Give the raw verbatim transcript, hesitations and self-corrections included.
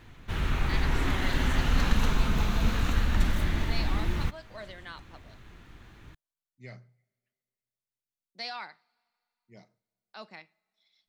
They are public or they're not public? Yeah. They are? Yeah. Okay.